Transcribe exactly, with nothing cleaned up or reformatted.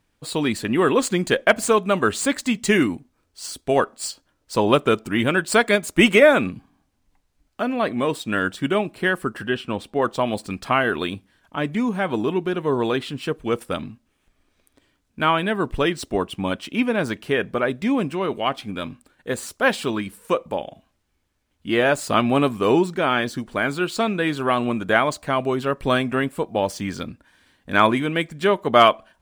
Solis, and you are listening to episode number sixty-two, Sports. So let the three hundred seconds begin! Unlike most nerds who don't care for traditional sports almost entirely, I do have a little bit of a relationship with them. Now, I never played sports much, even as a kid, but I do enjoy watching them, especially football. Yes, I'm one of those guys who plans their Sundays around when the Dallas Cowboys are playing during football season. And I'll even make the joke about,